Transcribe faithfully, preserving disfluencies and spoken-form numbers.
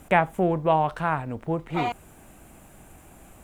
แกฟูดบอลค่ะหนูพูดผิด